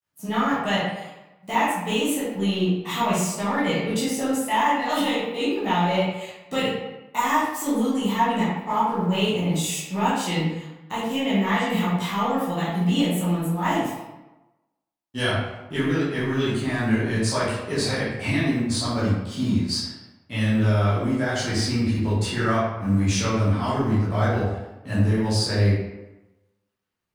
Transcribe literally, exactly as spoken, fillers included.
It's not, but that's basically how I started, which is so sad now that I think about it, but absolutely having that proper way and instruction, I can't imagine how powerful that can be in someone's life.